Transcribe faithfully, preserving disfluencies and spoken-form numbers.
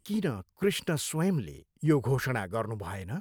किन कृष्ण स्वयंले यो घोषणा गर्नुभएन?